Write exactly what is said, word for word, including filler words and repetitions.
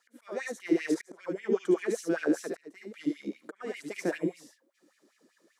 Est-ce que ça pourrait mieux m'entourer sur cet été, puis comment éviter que ça nuise?